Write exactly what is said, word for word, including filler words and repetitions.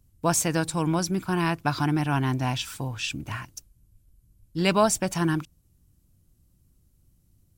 با صدا ترمز می کند و خانم راننده‌اش فحش می دهد. لباس به تنم